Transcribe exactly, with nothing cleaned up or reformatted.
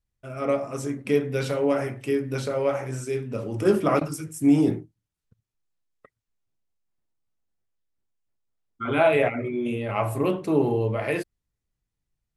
رقص الكبده، شوح الكبده، شوح الزبده، وطفل عنده ست سنين. لا يعني عفروتو بحس